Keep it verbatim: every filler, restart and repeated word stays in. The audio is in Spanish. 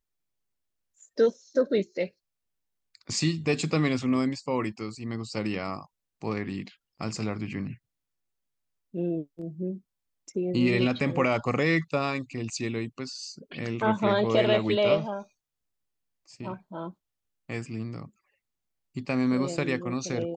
Tú, tú fuiste. Sí, de hecho también es uno de mis favoritos y me gustaría poder ir al Salar de Uyuni. Mm, ujú. Sí, es Ir en muy la chévere. temporada correcta, en que el cielo y pues el Ajá, reflejo que del agüita, refleja. sí, Ajá, es lindo. Y también me se ve gustaría conocer increíble.